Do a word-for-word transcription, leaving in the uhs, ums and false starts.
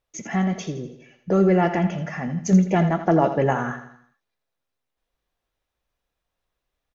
สิบห้า นาที โดยเวลาการแข่งขันจะมีการนับตลอดเวลา